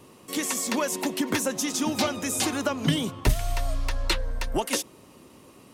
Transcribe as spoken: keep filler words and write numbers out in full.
Kisi siwezi kukimbiza jiji, who run this city than me. Wakish